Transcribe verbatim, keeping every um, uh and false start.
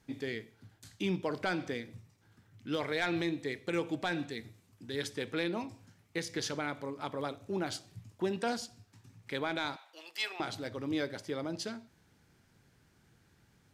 importante, lo realmente preocupante de este pleno es que se van a aprobar unas cuentas que van a hundir más la economía de Castilla-La Mancha